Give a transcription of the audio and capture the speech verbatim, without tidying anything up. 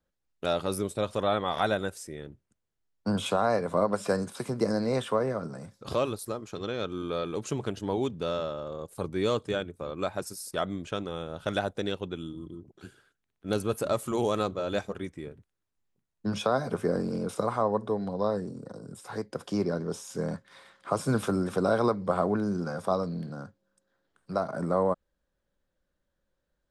لا قصدي مستحيل اختار العالم على نفسي يعني. مش عارف، اه بس يعني تفتكر دي انانيه شويه ولا ايه؟ خالص لا، مش انا، ال- الاوبشن ما كانش موجود، ده فرضيات يعني. فلا، حاسس يا عم مش انا اخلي حد تاني ياخد ال... الناس بتسقف له وانا بقى ليا حريتي يعني. مش عارف يعني الصراحه برضه الموضوع يعني يستحيل التفكير يعني، بس آه، حاسس ان في ال- في الاغلب هقول فعلا لا اللي هو